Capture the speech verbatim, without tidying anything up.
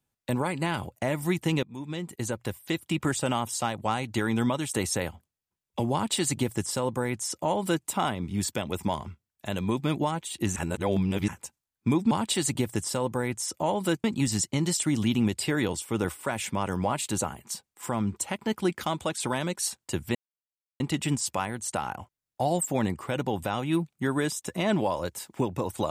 And right now, everything at Movement is up to fifty percent off site-wide during their Mother's Day sale. A watch is a gift that celebrates all the time you spent with Mom. And a Movement watch is Movement Watch is a gift that celebrates all the Movement uses industry-leading materials for their fresh, modern watch designs. From technically complex ceramics to vintage-inspired style. All for an incredible value your wrist and wallet will both love.